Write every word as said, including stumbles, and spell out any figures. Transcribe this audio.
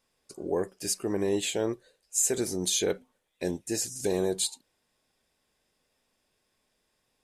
work discrimination, citizenship, and disadvantaged